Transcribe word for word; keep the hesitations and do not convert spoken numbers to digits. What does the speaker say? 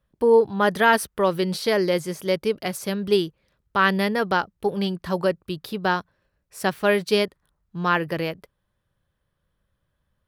ꯄꯨ Madras provincial legislative assembly ꯄꯥꯟꯅꯅꯕ ꯄꯨꯛꯅꯤꯡ ꯊꯧꯒꯠꯄꯤꯈꯤꯕ suffragette Margaret